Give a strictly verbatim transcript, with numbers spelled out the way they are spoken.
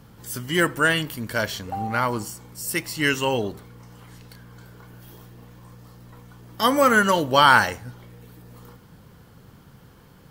severe brain concussion when I was six years old. I want to know why.